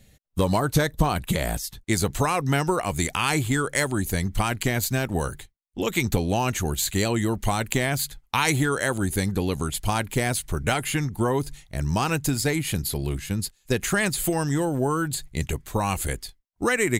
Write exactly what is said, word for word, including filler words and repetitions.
The MarTech Podcast is a proud member of the I Hear Everything Podcast Network. Looking to launch or scale your podcast? I Hear Everything delivers podcast production, growth, and monetization solutions that transform your words into profit. Ready to